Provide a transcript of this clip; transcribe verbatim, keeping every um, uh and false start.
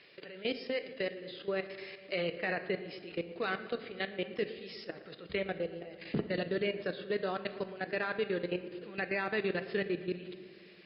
premesse per le sue eh, caratteristiche, in quanto finalmente fissa questo tema del, della violenza sulle donne come una grave, violenza, una grave violazione dei diritti